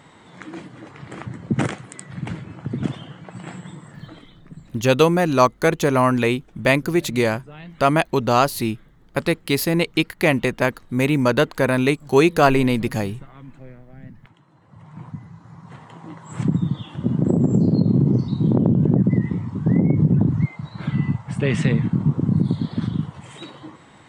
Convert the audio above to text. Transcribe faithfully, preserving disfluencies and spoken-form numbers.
ਜਦੋਂ ਮੈਂ ਲਾਕਰ ਚਲਾਉਣ ਲਈ ਬੈਂਕ ਵਿੱਚ ਗਿਆ ਤਾਂ ਮੈਂ ਉਦਾਸ ਸੀ ਅਤੇ ਕਿਸੇ ਨੇ ਇੱਕ ਘੰਟੇ ਤੱਕ ਮੇਰੀ ਮਦਦ ਕਰਨ ਲਈ ਕੋਈ ਕਾਹਲੀ ਨਹੀਂ ਦਿਖਾਈ। Stay safe.